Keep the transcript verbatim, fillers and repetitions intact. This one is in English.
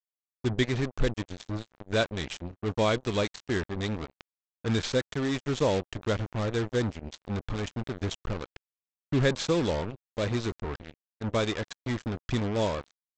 The bigoted prejudices of that nation revived the like spirit in England, and the sectaries resolved to gratify their vengeance in the punishment of this prelate, who had so long, by his authority, and by the execution of penal laws,